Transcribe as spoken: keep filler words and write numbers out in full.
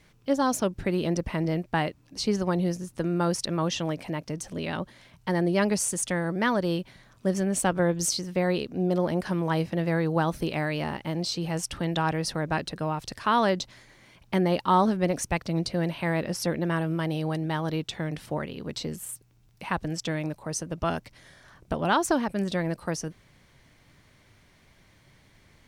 is also pretty independent, but she's the one who's the most emotionally connected to Leo. And then the younger sister, Melody, lives in the suburbs. She's a very middle-income life in a very wealthy area, and she has twin daughters who are about to go off to college, and they all have been expecting to inherit a certain amount of money when Melody turned forty, which is happens during the course of the book. But what also happens during the course of